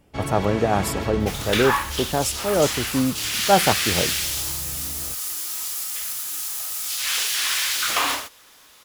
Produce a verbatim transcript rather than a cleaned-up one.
و توانید عرصه‌های مختلف، شکست‌های عاطفی و سختی‌هایی.